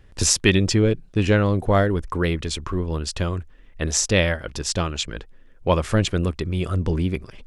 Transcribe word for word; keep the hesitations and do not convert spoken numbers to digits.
To spit into it? The general inquired with grave disapproval in his tone and a stare of astonishment, while the Frenchman looked at me unbelievingly.